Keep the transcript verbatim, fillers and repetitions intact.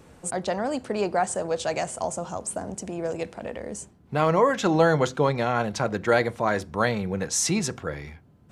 are generally pretty aggressive, which I guess also helps them to be really good predators. Now, in order to learn what's going on inside the dragonfly's brain when it sees a prey,